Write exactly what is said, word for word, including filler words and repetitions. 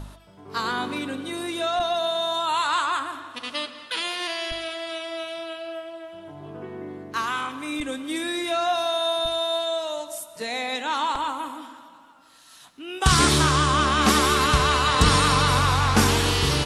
I'm in New York. I'm in New York State. My